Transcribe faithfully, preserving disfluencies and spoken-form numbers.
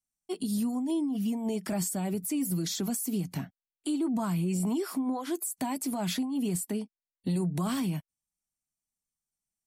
юные невинные красавицы из высшего света. И любая из них может стать вашей невестой. Любая.